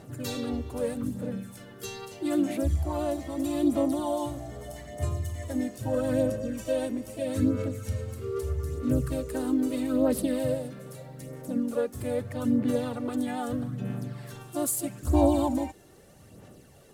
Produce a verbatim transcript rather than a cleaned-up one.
que no encuentre ni el recuerdo ni el dolor de mi pueblo y de mi gente. Lo que cambió ayer tendrá que cambiar mañana, así como